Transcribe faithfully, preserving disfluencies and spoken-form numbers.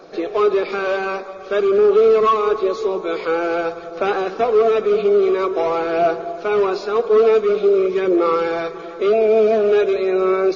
قدحا فالمغيرات صبحا فأثرن به نقعا فوسطن به جمعا إن الإنسان